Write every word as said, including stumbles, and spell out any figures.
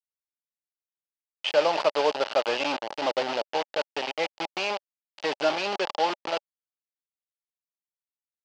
שלום חברות וחברים, ברוכים הבאים לפודקאסט של אקוויטים, שזמין בכל